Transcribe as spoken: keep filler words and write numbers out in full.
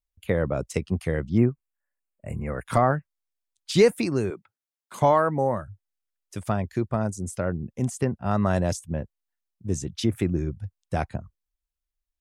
care about taking care of you and your car. Jiffy Lube, car more. To find coupons and start an instant online estimate, visit jiffy lube dot com.